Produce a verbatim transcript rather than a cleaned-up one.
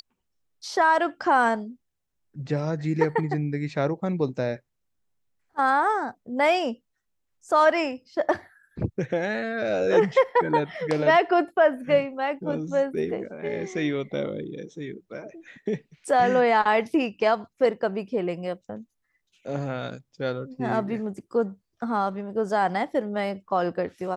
शाहरुख खान। जा जी ले अपनी जिंदगी, शाहरुख खान बोलता है? हाँ नहीं, सॉरी। अरे गलत गलत। मैं खुद फंस गई, मैं खुद बस फंस गई। देखा, ऐसे ही होता है भाई, ऐसे ही होता है। चलो यार ठीक है, अब फिर कभी खेलेंगे अपन। हाँ चलो हाँ, ठीक अभी है। मुझको हाँ अभी मेरे को जाना है, फिर मैं कॉल करती हूँ।